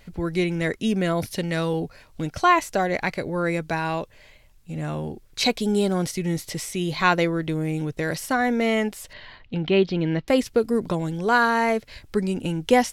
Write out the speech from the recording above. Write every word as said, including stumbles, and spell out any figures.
people were getting their emails to know when class started, I could worry about, you know, checking in on students to see how they were doing with their assignments, engaging in the Facebook group, going live, bringing in guest